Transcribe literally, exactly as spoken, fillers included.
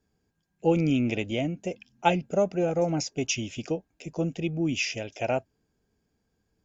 Ogni ingrediente ha il proprio aroma specifico che contribuisce al carattere